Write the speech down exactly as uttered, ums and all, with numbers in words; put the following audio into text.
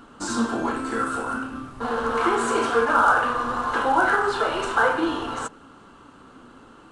Simple way to care for it. This is Bernard, the boy who was raised by bees.